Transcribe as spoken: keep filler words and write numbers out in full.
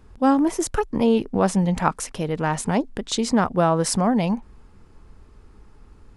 Well, Missus Putney wasn't intoxicated last night, but she's not well this morning.